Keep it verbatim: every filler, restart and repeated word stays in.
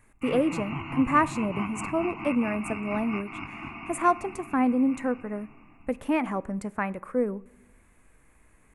The agent, compassionating his total ignorance of the language, has helped him to find an interpreter, but can't help him to find a crew.